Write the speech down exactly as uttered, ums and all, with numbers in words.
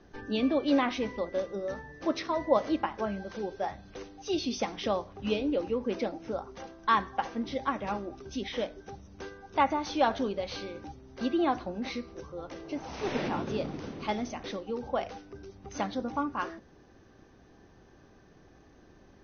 年度应纳税所得额不超过一百万元的部分，继续享受原有优惠政策，按百分之二点五计税。大家需要注意的是，一定要同时符合这四个条件，才能享受优惠。享受的方法很